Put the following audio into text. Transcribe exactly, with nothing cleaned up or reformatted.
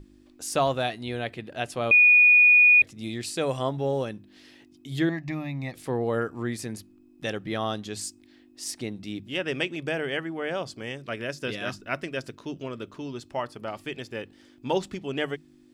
saw that in you, and I could. That's why I respected you. You're so humble, and you're doing it for reasons that are beyond just skin deep. Yeah, they make me better everywhere else, man. Like that's, that's, yeah. that's I think that's the cool one of the coolest parts about fitness that most people never